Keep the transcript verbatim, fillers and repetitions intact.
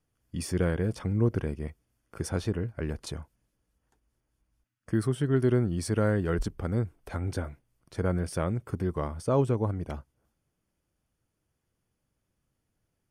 이스라엘의 장로들에게 그 사실을 알렸죠. 그 소식을 들은 이스라엘 열 지파는 당장 제단을 쌓은 그들과 싸우자고 합니다.